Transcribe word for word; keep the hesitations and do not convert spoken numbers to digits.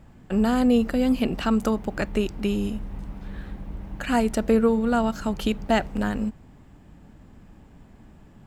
หน้านี้ก็ยังเห็นทำตัวปกติดีใครจะไปรู้เราว่าเขาคิดแบบนั้น